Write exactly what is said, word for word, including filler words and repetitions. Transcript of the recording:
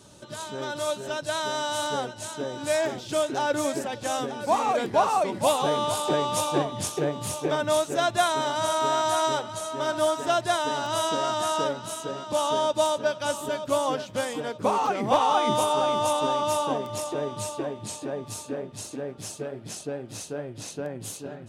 منو زدن له شد عروسکم زیر دست و پا منو زدن منو زدن بابا به قصد کش بین کوچه ها